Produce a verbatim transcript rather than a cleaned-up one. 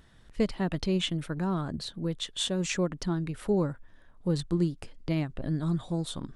fit habitation for gods, which so short a time before was bleak, damp, and unwholesome.